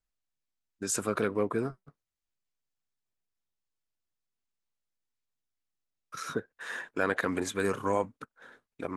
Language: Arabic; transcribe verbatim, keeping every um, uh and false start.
لسه فاكرك بقى وكده. لا انا كان بالنسبه لي الرعب